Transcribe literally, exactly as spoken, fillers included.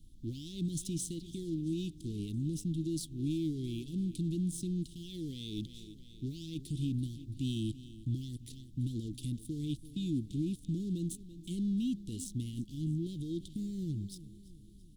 Why must he sit here weakly and listen to this weary, unconvincing tirade? Why could he not be Mark Mellowkent for a few brief moments and meet this man on level terms?